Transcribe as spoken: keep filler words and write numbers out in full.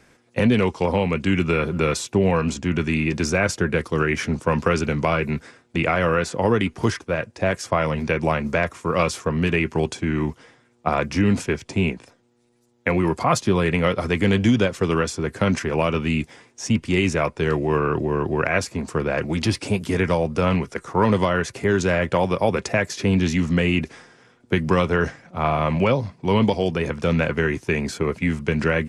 and in Oklahoma, due to the, the storms, due to the disaster declaration from President Biden, the I R S already pushed that tax filing deadline back for us from mid-April to uh, June fifteenth. And we were postulating, are, are they going to do that for the rest of the country? A lot of the C P As out there were, were were asking for that. We just can't get it all done with the Coronavirus CARES Act, all the all the tax changes you've made, Big Brother. Um, well, lo and behold, they have done that very thing. So if you've been dragged